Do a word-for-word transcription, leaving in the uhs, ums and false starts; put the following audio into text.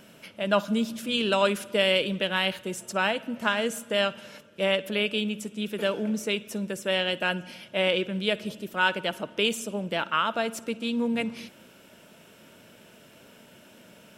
Noch nicht viel läuft im Bereich des zweiten Teils der Pflegeinitiative der Umsetzung. Das wäre dann eben wirklich die Frage der Verbesserung der Arbeitsbedingungen.